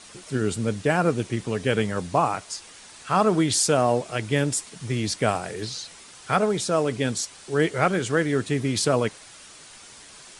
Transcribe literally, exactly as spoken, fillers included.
throughs and the data that people are getting are bots. How do we sell against these guys? How do we sell against, how does radio or T V sell